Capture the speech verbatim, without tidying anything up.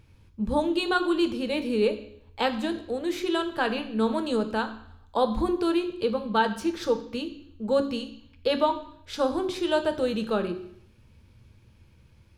ভঙ্গিমাগুলি ধীরে ধীরে একজন অনুশীলনকারীর নমনীয়তা, অভ্যন্তরীণ এবং বাহ্যিক শক্তি, গতি এবং সহনশীলতা তৈরি করে।